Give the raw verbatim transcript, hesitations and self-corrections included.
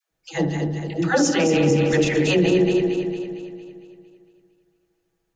can impersonate Richard in